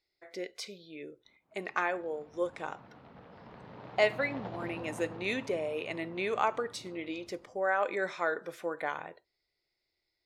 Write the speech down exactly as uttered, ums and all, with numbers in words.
it to you, and I will look up. Every morning is a new day and a new opportunity to pour out your heart before God.